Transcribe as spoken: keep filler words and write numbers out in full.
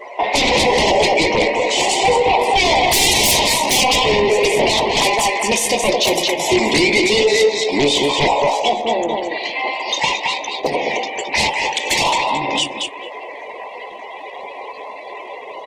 Indeed it is, Mister Clark.